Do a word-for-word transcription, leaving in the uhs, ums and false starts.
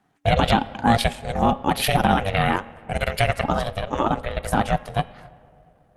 Benim acı, ay şef, benim o acı şey Adana'dan geliyor ya. Beni dürümcüye götür, balığı götür. O adam güldü, bizi acı öttü de.